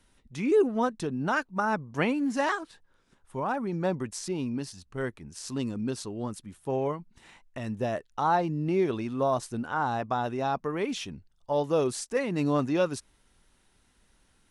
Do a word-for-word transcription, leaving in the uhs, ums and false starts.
Do you want to knock my brains out? For I remembered seeing Missus Perkins sling a missile once before, and that I nearly lost an eye by the operation, although standing on the other side.